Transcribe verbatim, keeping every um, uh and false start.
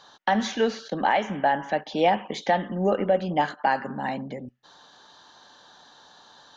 Anschluss zum Eisenbahnverkehr bestand nur über die Nachbargemeinden.